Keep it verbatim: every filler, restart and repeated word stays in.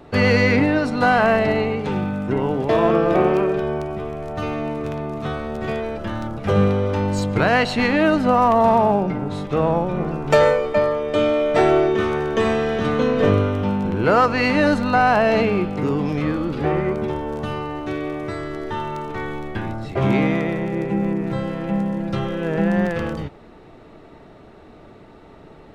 Is like the water splashes on the stone. Love is like the music, it's here.